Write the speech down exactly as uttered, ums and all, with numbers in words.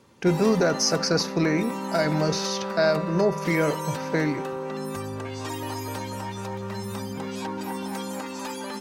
To do that successfully, I must have no fear of failure.